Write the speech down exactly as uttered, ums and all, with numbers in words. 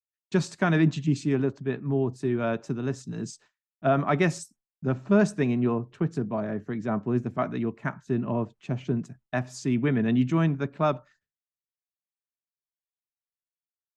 just to kind of introduce you a little bit more to uh, to the listeners, um, I guess the first thing in your Twitter bio, for example, is the fact that you're captain of Cheshunt F C Women, and you joined the club